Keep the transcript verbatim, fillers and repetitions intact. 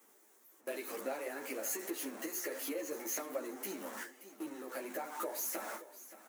Da ricordare anche la settecentesca chiesa di San Valentino, in località Costa.